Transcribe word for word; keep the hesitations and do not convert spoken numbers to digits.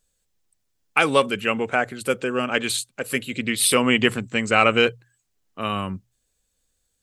I love the jumbo package that they run. I just I think you could do so many different things out of it. Um,